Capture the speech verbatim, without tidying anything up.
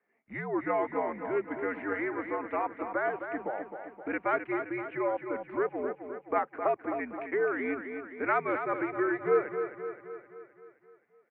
You were doggone good because your aim was on top of the basketball. But if I can't beat you off the dribble by cupping and carrying, then I must not be very good.